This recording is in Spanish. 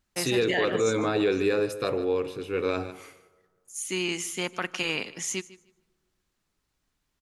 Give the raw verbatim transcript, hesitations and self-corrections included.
Sí, Ese el día de cuatro de los... mayo, el día de Star Wars, es verdad. Sí, sí, porque sí